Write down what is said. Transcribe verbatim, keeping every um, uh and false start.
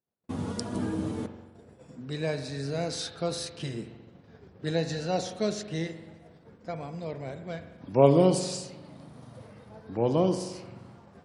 Bielagizaskowski. Bielagizaskowski. Tamam, normal. Bolos. Bolos.